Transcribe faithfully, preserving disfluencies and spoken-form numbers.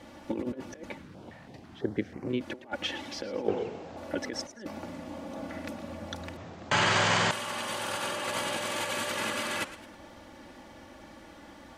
a little bit thick. Should be neat to watch. So let's get started.